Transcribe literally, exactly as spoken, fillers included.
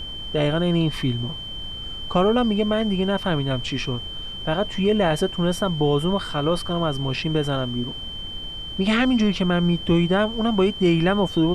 دقیقاً این این فیلمو. کارول هم میگه من دیگه نفهمیدم چی شد، فقط توی یه لحظه تونستم بازومو خلاص کنم از ماشین بزنم بیرون. میگه همینجوری که من میدویدم اونم با یه دیلم افتاده